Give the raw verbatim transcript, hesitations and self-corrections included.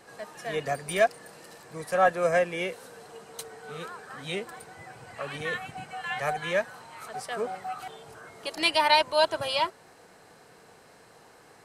अच्छा। ये ढक दिया। दूसरा जो है लिए ये ये और ये ढक दिया। अच्छा इसको। कितने गहराई बोत भैया?